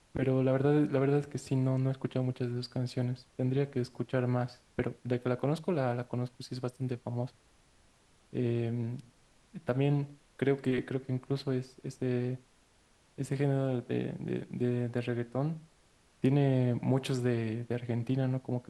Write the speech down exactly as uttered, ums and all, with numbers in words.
Pero la verdad, la verdad es que sí, no, no he escuchado muchas de sus canciones. Tendría que escuchar más, pero de que la conozco, la, la conozco, sí es bastante famosa. Em, También creo que, creo que incluso es, este, ese género de, de, de, de reggaetón tiene muchos de, de Argentina, ¿no? Como que